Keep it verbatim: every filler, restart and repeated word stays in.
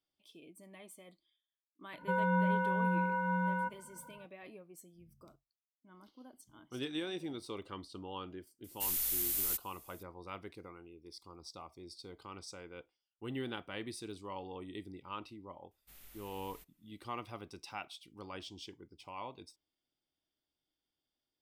kids, and they said, mate, they, they adore you. They've, there's this thing about you, obviously you've got, and I'm like, well, that's nice. Well, the, the only thing that sort of comes to mind if, if I'm to, you know, kind of play devil's advocate on any of this kind of stuff is to kind of say that when you're in that babysitter's role or you, even the auntie role, you're, you kind of have a detached relationship with the child. It's